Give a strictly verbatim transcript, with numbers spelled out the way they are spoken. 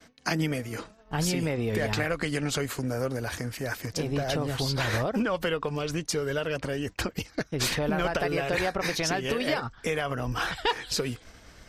Año y medio. Año sí, y medio te ya. Te aclaro que yo no soy fundador de la agencia hace ochenta años. ¿He dicho años. fundador? No, pero como has dicho, de larga trayectoria. ¿He dicho de larga no trayectoria larga. profesional sí, tuya? Era, era broma. Soy